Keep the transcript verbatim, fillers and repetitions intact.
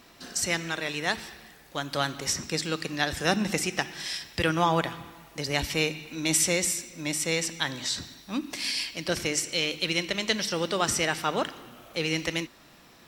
sean una realidad cuanto antes, que es lo que la ciudad necesita, pero no ahora, desde hace meses, meses, años. Entonces, eh, evidentemente nuestro voto va a ser a favor, evidentemente